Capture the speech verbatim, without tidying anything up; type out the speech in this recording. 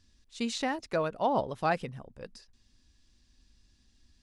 She shan't go at all if I can help it.